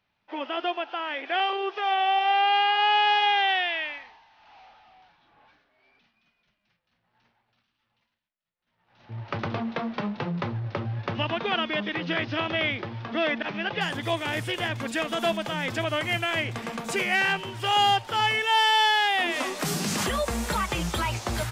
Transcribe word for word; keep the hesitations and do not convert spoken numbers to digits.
Của giao thông vận tải đâu rồi? Và món quà đặc biệt từ đi jay Tommy gửi tặng đến tất cả những cô gái xinh đẹp của trường giao thông vận tải trong buổi tối ngày hôm nay. Chị em giơ tay lên.